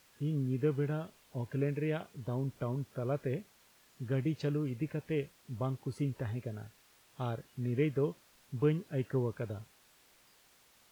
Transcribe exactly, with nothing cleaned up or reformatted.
ᱤᱧ ᱧᱤᱫᱟᱹ ᱵᱮᱲᱟ ᱚᱠᱞᱮᱱᱰ ᱨᱮᱭᱟᱜ ᱰᱟᱣᱩᱱᱴᱟᱣᱩᱱ ᱛᱟᱞᱟᱛᱮ ᱜᱟᱹᱰᱤ ᱪᱟᱹᱞᱩ ᱤᱫᱤᱠᱟᱛᱮ ᱵᱟᱝ ᱠᱩᱥᱤᱧ ᱛᱟᱦᱮᱸ ᱠᱟᱱᱟ ᱟᱨ ᱱᱤᱨᱟᱹᱭ ᱫᱚ ᱵᱟᱹᱧ ᱟᱹᱭᱠᱟᱹᱣ ᱟᱠᱟᱫᱟ ᱾